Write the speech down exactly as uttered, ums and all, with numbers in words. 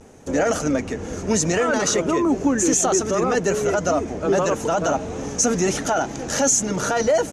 زمير نخدم هكا ونزمير انا شاكل سي صا صافي دير ما دار في الغدره ما دار في الغدره صافي دير كي قرا خاص نمخالف